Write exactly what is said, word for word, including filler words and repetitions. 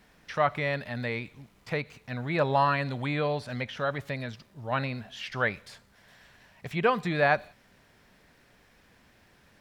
truck in and they take and realign the wheels and make sure everything is running straight. If you don't do that,